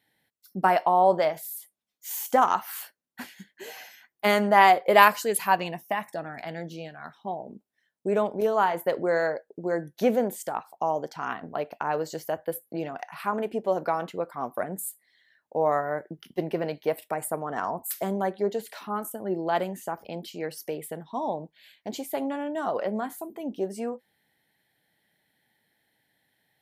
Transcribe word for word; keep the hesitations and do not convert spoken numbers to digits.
by all this stuff and that it actually is having an effect on our energy in our home. We don't realize that we're we're given stuff all the time. Like I was just at this, you know, how many people have gone to a conference or been given a gift by someone else, and like you're just constantly letting stuff into your space and home. And she's saying, no, no, no, unless something gives you